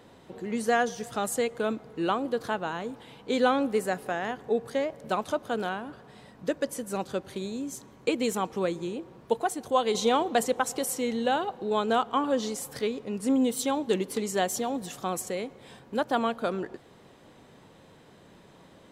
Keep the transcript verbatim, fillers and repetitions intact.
L'usage du français comme langue de travail et langue des affaires auprès d'entrepreneurs, de petites entreprises et des employés. Pourquoi ces trois régions? Bien, c'est parce que c'est là où on a enregistré une diminution de l'utilisation du français, notamment comme